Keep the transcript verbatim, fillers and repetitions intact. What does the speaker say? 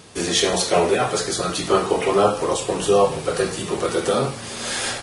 des échéances calendaires parce qu'elles sont un petit peu incontournables pour leurs sponsors, pour patati, pour patata.